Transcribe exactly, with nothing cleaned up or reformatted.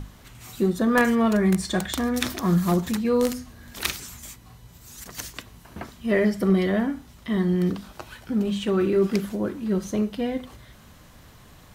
user manual or instructions on how to use. Here is the mirror, and let me show you before using it.